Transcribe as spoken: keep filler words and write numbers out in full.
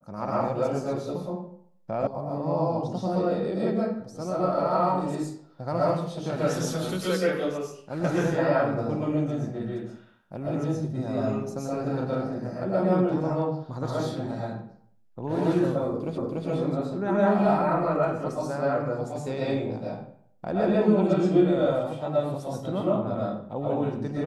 كان عربي عارف اللي لابس زي مصطفى. اه اه مصطفى ابنك، بس بس انا انا انا عارف عارف الاسم. الاسم. كان انا مش فاكر الاسم. بس مش فاكر اصلا. قال لي نزل نزل يا عم، ده كل يوم ننزل البيت. قال له قال له نزلت نزل فيها يا عم، استنى استنى كده كده بتاعت بتاعت الامتحان. قال لي يا قال لي يا عم عم الامتحان اهو ما ما حضرتش حضرتش الامتحان. الامتحان. فبقول لي انت قلت له قلت له فين المدرسه؟ قلت له يا عم لا انا عم انا قاعد في الفصل ده، انا في فصل تاني وبتاع. قال لي قال يا لي ابني يا ابني المدرس المدرس بيقول بيقول لي لي ما مفيش مفيش حد حد في في الفصل. الفصل. قلت له لا، تمام. اول اول ترم